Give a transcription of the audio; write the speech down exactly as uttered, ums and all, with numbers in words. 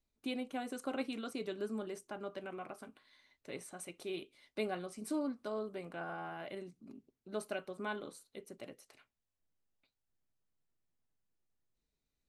tiene que a veces corregirlos y a ellos les molesta no tener la razón. Entonces hace que vengan los insultos, venga el- los tratos malos, etcétera, etcétera.